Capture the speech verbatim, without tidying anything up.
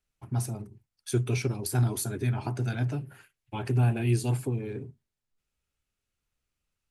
مثلا ست اشهر او سنه او سنتين او حتى ثلاثه، وبعد كده الاقي ظرف